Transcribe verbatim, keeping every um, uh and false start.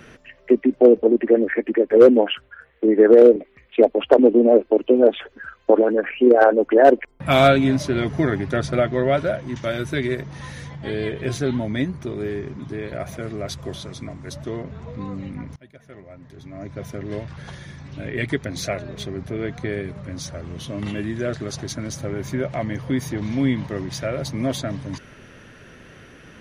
qué tipo de política energética queremos y de ver si apostamos de una vez por todas por la energía nuclear. A alguien se le ocurre quitarse la corbata y parece que eh, es el momento de, de hacer las cosas. No, esto mmm, hay que hacerlo antes, no hay que hacerlo eh, y hay que pensarlo, sobre todo hay que pensarlo. Son medidas las que se han establecido, a mi juicio, muy improvisadas, no se han pensado.